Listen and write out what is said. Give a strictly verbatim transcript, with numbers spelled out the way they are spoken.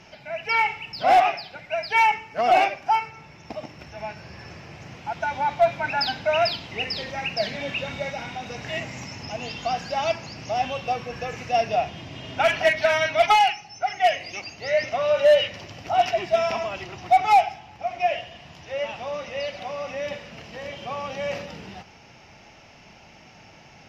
आता वापस पडल्यानंतर एक ते चार दहीने जम जायचा अन्नासाठी आणि पाच ते आठ पायमोत धाव दौड जायचा लक्ष्यक्षण वापस समजे एक हो एक लक्ष्यक्षण वापस समजे एक हो एक हो एक एक हो एक